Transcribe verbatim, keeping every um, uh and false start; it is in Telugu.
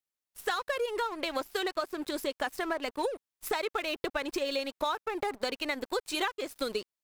సౌకర్యంగా ఉండే వస్తువుల కోసం చూసే కస్టమర్లకు సరిపడేట్టు పని చేయలేని కార్పెంటర్ దొరికినందుకు చిరాకేస్తుంది.